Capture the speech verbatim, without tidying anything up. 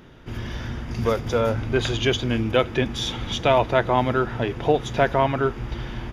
But uh, this is just an inductance style tachometer, a pulse tachometer.